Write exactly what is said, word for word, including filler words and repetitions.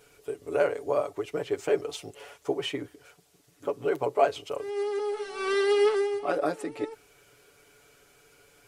the Malaria work, which made him famous and for which he got the Nobel Prize and so on. I, I think it